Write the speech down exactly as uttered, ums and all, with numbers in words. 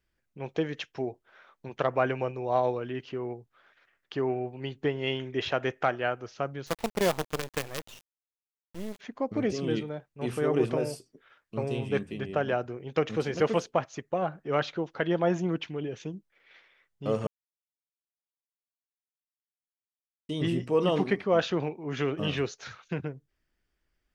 Não teve, tipo, um trabalho manual ali que eu, que eu me empenhei em deixar detalhado, sabe? Eu só comprei a roupa na internet e ficou por isso mesmo, Entendi. né? Não E foi algo flores, tão, mas. tão Entendi, de- entendi. detalhado. Então, tipo assim, Entendi. se Mas eu por... fosse participar, eu acho que eu ficaria mais em último ali, assim. E, Aham. Entendi. e, Pô, e por que não. que eu acho o ju- Ah. injusto?